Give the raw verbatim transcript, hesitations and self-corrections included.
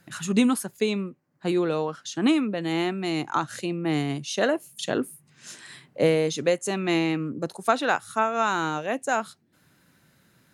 חשודים נוספים היו לאורך השנים, ביניהם האחים שלף, שלף, שבעצם בתקופה שלאחר הרצח,